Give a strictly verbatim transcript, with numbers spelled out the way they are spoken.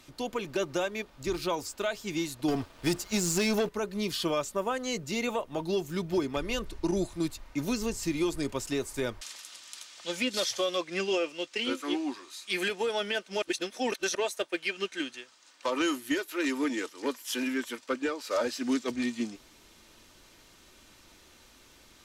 Тополь годами держал в страхе весь дом. Ведь из-за его прогнившего основания дерево могло в любой момент рухнуть и вызвать серьезные последствия. Но видно, что оно гнилое внутри. Это и, ужас. И в любой момент может быть, ну хуже, даже просто погибнут люди. Порыв ветра, его нет. Вот сегодня ветер поднялся, а если будет обледенение?